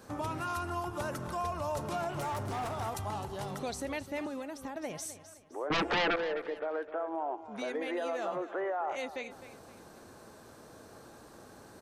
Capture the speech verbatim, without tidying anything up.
Banano del color de la papaya. José Mercé, muy buenas tardes. Buenas tardes, ¿qué tal estamos? Bienvenido.